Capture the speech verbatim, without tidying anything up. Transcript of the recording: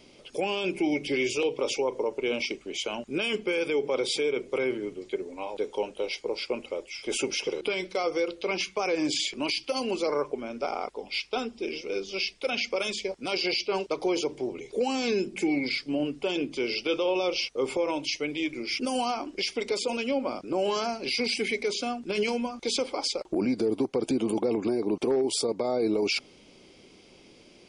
quanto utilizou para sua própria instituição, nem pede o parecer prévio do Tribunal de Contas para os contratos que subscreve. Tem que haver transparência. Nós estamos a recomendar constantes vezes transparência na gestão da coisa pública. Quantos montantes de dólares foram despendidos? Não há explicação nenhuma, não há justificação nenhuma que se faça. O líder do Partido do Galo Negro trouxe à baila os